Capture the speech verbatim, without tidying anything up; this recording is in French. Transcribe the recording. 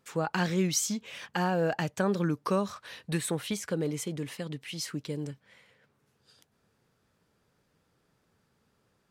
fois, a réussi à euh, atteindre le corps de son fils comme elle essaye de le faire depuis ce week-end.